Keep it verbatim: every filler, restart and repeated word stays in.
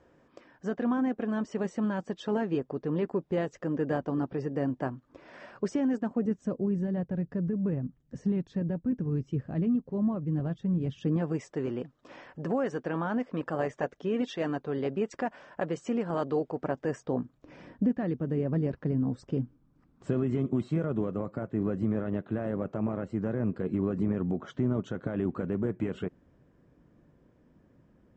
Затрыманыя прынамсі васемнаццаць чалавек, у тым ліку пяць кандыдатаў на прэзідэнта. Усе яны знаходзяцца ў ізалятары ка дэ бэ. Следчыя дапытваюць іх, але нікому абвінавачанні яшчэ не выставілі. Двое затрыманых, Мікалай Статкевіч і Анатоль Лябедзька, абвясцілі галадоўку пратэсту. Дэталі падае Валер Каліноўскі. Целый день у сераду адвакаты Владимира Някляева, Тамара Сидоренко и Владимир Букштынов чакалі ў ка дэ бэ першай